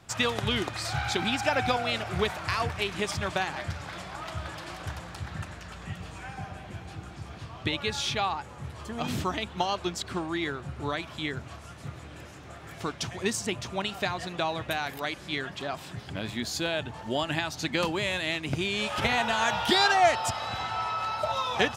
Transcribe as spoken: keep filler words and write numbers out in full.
Still lose, so he's got to go in without a Hissner bag. Biggest shot of Frank Maudlin's career right here. For tw this is a twenty thousand dollar bag right here, Jeff. And as you said, one has to go in, and he cannot get it!